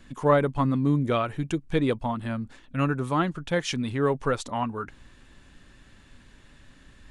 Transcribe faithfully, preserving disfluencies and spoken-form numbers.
He cried upon the moon god, who took pity upon him, and under divine protection the hero pressed onward.